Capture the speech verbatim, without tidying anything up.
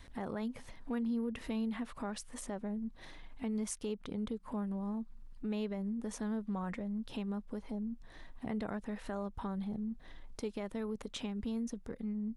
At length, when he would fain have crossed the Severn, and escaped into Cornwall, Mabon, the son of Modron, came up with him, and Arthur fell upon him, together with the champions of Britain